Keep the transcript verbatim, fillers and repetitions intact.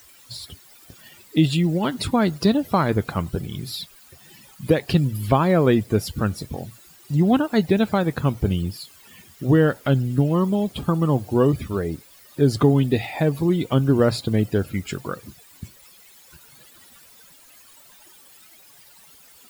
is you want to identify the companies that can violate this principle. You want to identify the companies where a normal terminal growth rate is going to heavily underestimate their future growth.